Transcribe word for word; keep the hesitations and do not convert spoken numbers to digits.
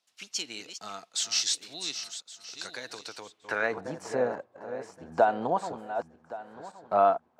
В Питере а, существует какая-то вот эта вот традиция доносов. А,